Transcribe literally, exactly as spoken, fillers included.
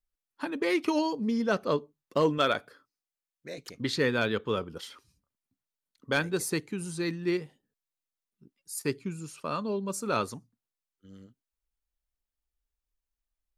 Hani belki o milat al alınarak Belki. bir şeyler yapılabilir. Bende Belki. sekiz yüz elli sekiz yüz falan olması lazım. Hı hı.